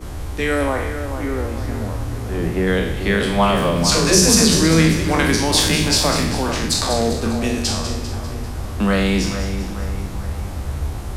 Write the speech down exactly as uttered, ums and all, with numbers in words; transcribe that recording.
They are like heroes. Dude, here, here's one of them. So this is his really, one of his most famous fucking portraits called The Minotaur. Raise.